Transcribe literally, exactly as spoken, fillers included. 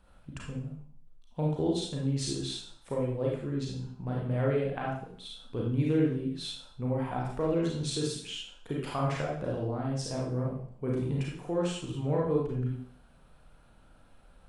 between them. Uncles and nieces, for a like reason, might marry at Athens, but neither these, nor half-brothers and sisters, could contract that alliance at Rome, where the intercourse was more open